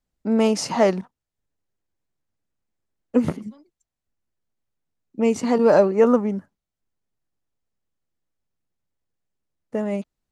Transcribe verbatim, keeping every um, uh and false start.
ماشي حلو. ماشي حلو قوي، يلا بينا. تمام.